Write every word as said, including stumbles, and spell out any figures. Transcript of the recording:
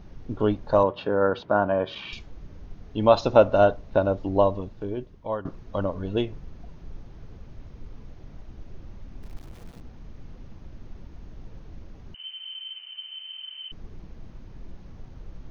Greek culture, Spanish. You must have had that kind of love of food, or or not really.